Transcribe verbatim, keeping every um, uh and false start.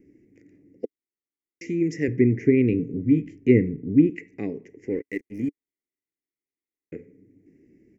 Teams have been training week in, week out for at least.